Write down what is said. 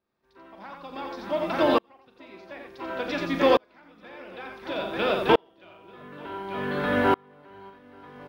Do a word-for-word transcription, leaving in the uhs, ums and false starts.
Of how Karl Marx's modern thought of property is theft, that just before the camembert and after the